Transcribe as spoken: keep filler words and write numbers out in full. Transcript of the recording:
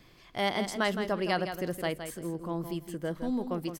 Uh, antes de mais, muito obrigada por ter aceito o convite da Rumo, o convite